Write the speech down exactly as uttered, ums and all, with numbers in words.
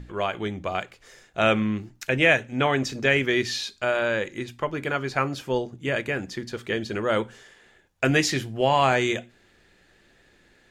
right wing back. Um, and yeah, Norrington Davies uh, is probably going to have his hands full yet again. Two tough games in a row. And this is why